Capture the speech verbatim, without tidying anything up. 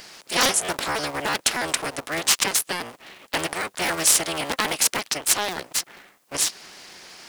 The eyes in the parlor were not turned toward the bridge just then, and the group there was sitting in unexpectant silence. Was